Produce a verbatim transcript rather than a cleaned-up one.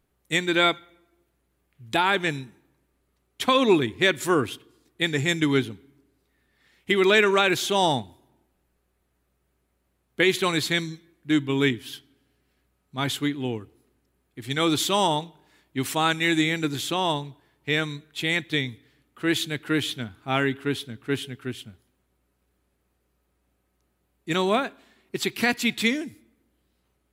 ended up diving totally headfirst into Hinduism. He would later write a song based on his Hindu beliefs, My Sweet Lord. If you know the song, you'll find near the end of the song him chanting, Krishna, Krishna, Hare Krishna, Krishna, Krishna. You know what? It's a catchy tune.